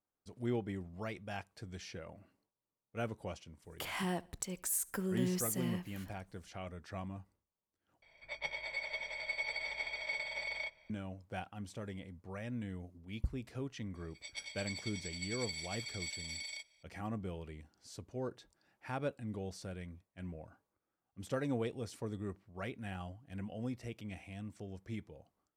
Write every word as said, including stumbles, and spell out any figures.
We will be right back to the show. But I have a question for you. Kept exclusive. Are you struggling with the impact of childhood trauma? Know that I'm starting a brand new weekly coaching group that includes a year of live coaching, accountability, support, habit and goal setting, and more. I'm starting a wait list for the group right now, and I'm only taking a handful of people.